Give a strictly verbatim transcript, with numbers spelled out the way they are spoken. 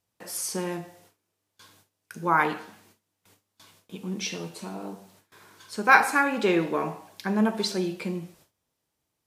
It's uh, white. It won't show at all. So that's how you do one. And then obviously you can